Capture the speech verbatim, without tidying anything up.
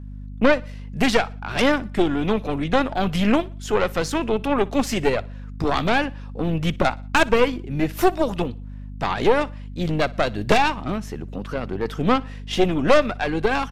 Ouais, déjà, rien que le nom qu'on lui donne en dit long sur la façon dont on le considère. Pour un mâle, on ne dit pas abeille, mais faux-bourdon. Par ailleurs, il n'a pas de dard, hein, c'est le contraire de l'être humain. Chez nous, l'homme a le dard